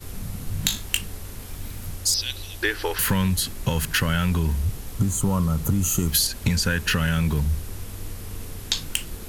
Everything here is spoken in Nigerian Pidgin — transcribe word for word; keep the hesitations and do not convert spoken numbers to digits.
Dey for front of triangle. This one are three shapes inside triangle.